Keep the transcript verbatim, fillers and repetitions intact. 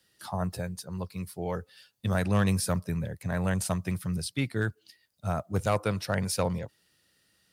content I'm looking for. Am I learning something there? Can I learn something from the speaker uh, without them trying to sell me a